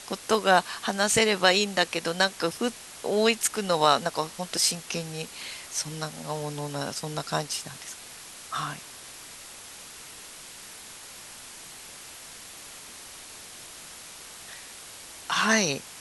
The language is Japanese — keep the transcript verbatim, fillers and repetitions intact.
ことが話せればいいんだけど、なんかふっ思いつくのはなんかほんと真剣にそんなものなそんな感じなんです。はい。はい。